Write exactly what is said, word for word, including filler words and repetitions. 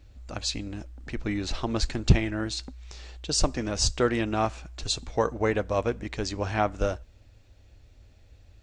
I've seen people use hummus containers, just something that's sturdy enough to support weight above it, because you will have the